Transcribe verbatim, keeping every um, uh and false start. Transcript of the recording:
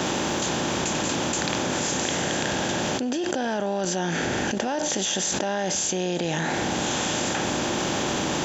дикая роза двадцать шестая серия